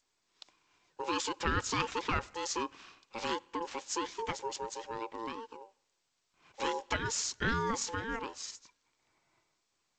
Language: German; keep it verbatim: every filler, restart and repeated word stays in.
Welche tatsächlich auf diese Rettung verzichtet, das muss man sich mal überlegen. Wenn das alles wahr ist,